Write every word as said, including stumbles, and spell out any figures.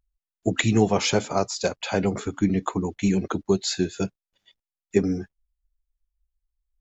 Ugino war Chefarzt der Abteilung für Gynäkologie und Geburtshilfe im